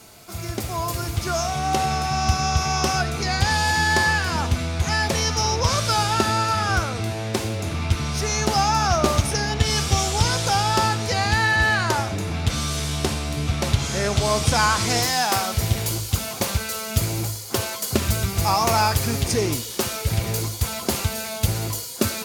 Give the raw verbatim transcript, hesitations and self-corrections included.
Once I had all I could take.